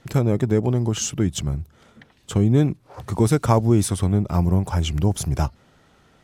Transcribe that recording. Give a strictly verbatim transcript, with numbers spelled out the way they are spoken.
태연에게 내보낸 것일 수도 있지만 저희는 그것의 가부에 있어서는 아무런 관심도 없습니다.